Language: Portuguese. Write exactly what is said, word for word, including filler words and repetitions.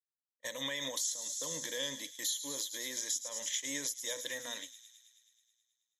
Era uma emoção tão grande que suas veias estavam cheias de adrenalina.